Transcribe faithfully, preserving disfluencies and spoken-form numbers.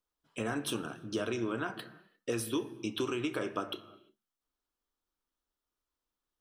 Erantzuna jarri duenak ez du iturririk aipatu.